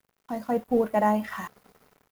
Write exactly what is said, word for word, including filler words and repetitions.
ค่อยๆพูดก็ได้ค่ะ